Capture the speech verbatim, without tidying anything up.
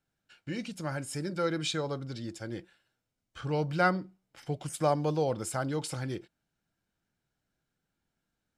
Büyük ihtimal hani senin de öyle bir şey olabilir Yiğit. Hani problem fokuslanmalı orada. Sen yoksa hani